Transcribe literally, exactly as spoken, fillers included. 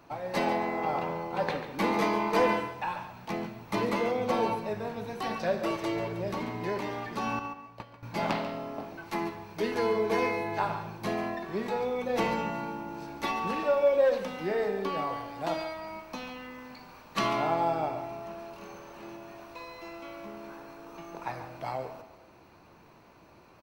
I bow.